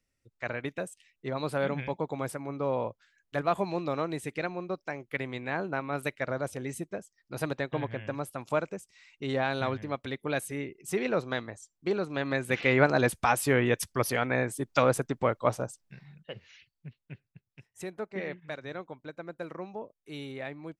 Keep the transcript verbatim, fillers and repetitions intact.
carreritas y vamos a ver un Ujú. poco como ese mundo del bajo mundo, ¿no? Ni siquiera mundo tan criminal, nada más de carreras ilícitas, no se metían como que en Ujú. temas tan fuertes y ya en la Ujú. última película sí, sí vi los memes, vi los memes de que iban al espacio y explosiones y todo ese tipo de cosas. Siento que perdieron completamente el rumbo y hay muy